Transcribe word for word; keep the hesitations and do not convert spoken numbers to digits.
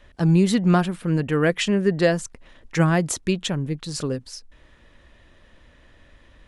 A muted mutter from the direction of the desk dried speech on Victor's lips.